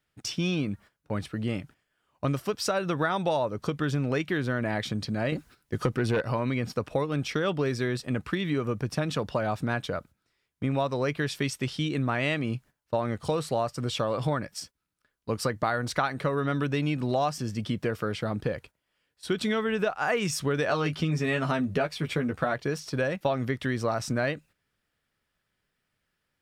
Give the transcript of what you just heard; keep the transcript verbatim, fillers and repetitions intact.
nineteen points per game. On the flip side of the round ball, the Clippers and Lakers are in action tonight. The Clippers are at home against the Portland Trail Blazers in a preview of a potential playoff matchup. Meanwhile, the Lakers face the Heat in Miami following a close loss to the Charlotte Hornets. Looks like Byron Scott and co. remember they need losses to keep their first-round pick. Switching over to the ice, where the L A Kings and Anaheim Ducks return to practice today following victories last night.